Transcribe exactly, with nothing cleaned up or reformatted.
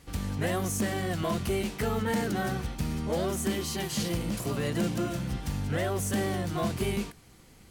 Mais on s'est manqué quand même, on s'est cherché, trouvé de peu. Mais on s'est manqué.